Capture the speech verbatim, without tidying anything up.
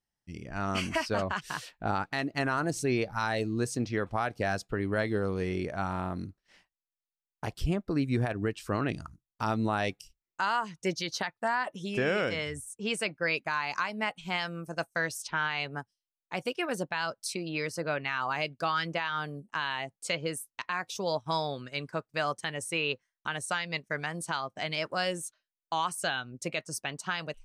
Um, so, uh, and, and honestly, I listen to your podcast pretty regularly. Um, I can't believe you had Rich Froning on. I'm like, ah, oh, did you check that? He dude. is, he's a great guy. I met him for the first time. I think it was about two years ago now. I had gone down uh, to his actual home in Cookeville, Tennessee on assignment for Men's Health. And it was awesome to get to spend time with